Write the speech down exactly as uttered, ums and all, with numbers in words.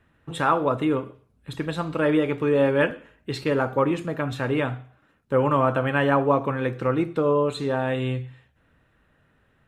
Mucha agua, tío. Estoy pensando otra bebida que podría beber y es que el Aquarius me cansaría. Pero bueno, también hay agua con electrolitos y hay